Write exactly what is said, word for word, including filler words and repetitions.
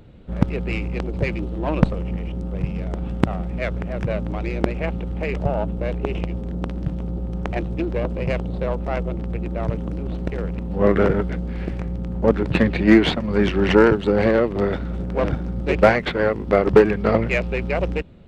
At the, in the Savings and Loan Associations, they uh, uh, have, have that money, and they have to pay off that issue. And to do that, they have to sell five hundred million dollars in new securities. Well, uh, what can't you use some of these reserves they have? Uh, well, they, the banks have about a billion dollars. Yes, they've got a billion.